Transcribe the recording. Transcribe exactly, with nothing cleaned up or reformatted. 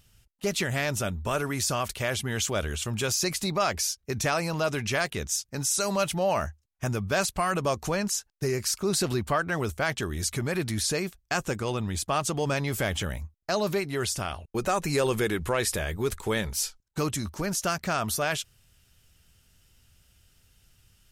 Get your hands on buttery soft cashmere sweaters from just sixty bucks, Italian leather jackets, and so much more. And the best part about Quince, they exclusively partner with factories committed to safe, ethical, and responsible manufacturing. Elevate your style without the elevated price tag with Quince. Go to quince dot com slash